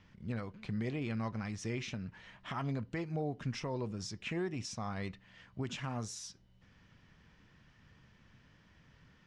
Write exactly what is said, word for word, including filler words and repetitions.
you know, committee and organization having a bit more control of the security side, which has